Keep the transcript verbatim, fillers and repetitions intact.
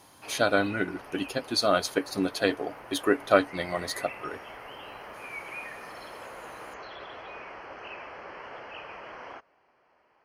Shadow moved, but he kept his eyes fixed on the table, his grip tightening on his cutlery.